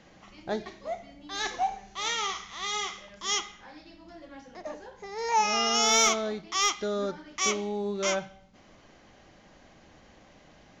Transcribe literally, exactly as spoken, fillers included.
Ay. Ay, tortuga.